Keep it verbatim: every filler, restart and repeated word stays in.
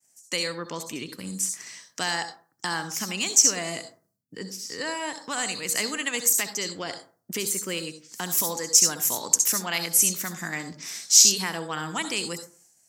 they were both beauty queens. But um, coming into it, uh, well, anyways, I wouldn't have expected what basically unfolded to unfold from what I had seen from her. And she had a one-on-one date with